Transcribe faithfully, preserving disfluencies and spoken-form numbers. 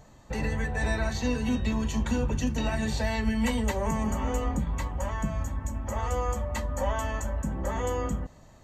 Did everything that I should, you did what you could, but you still out here shaming me. Uh, uh, uh, uh.